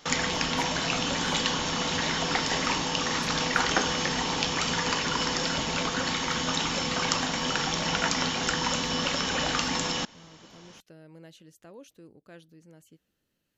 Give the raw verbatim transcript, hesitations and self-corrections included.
Потому что мы начали с того, что у каждого из нас есть